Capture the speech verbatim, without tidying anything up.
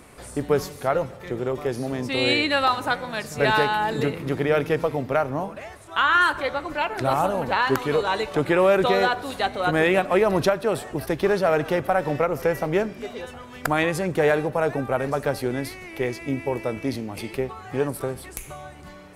Y pues, claro, yo creo que es momento sí, de... Sí, nos vamos a comercial. Yo, yo quería ver qué hay para comprar, ¿no? Ah, ¿qué hay para comprar? Claro, ya, yo, no, quiero, dale, yo quiero ver toda que, tuya, toda que me digan, oiga, muchachos, ¿usted quiere saber qué hay para comprar? ¿Ustedes también? Imagínense que hay algo para comprar en vacaciones que es importantísimo, así que miren ustedes.